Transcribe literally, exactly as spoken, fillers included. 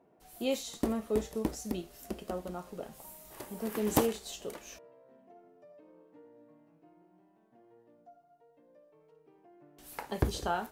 Estes também foi os que eu recebi. Aqui está o guardanapo branco. Então temos estes todos. Aqui está